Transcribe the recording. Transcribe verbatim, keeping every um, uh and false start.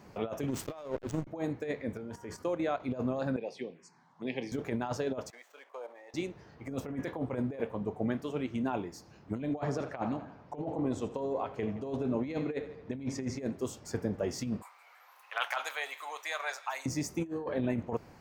Relato Ilustrado es un puente entre nuestra historia y las nuevas generaciones, un ejercicio que nace del Archivo Histórico de Medellín y que nos permite comprender con documentos originales y un lenguaje cercano cómo comenzó todo aquel dos de noviembre de mil seiscientos setenta y cinco. El alcalde Federico Gutiérrez ha insistido en la importancia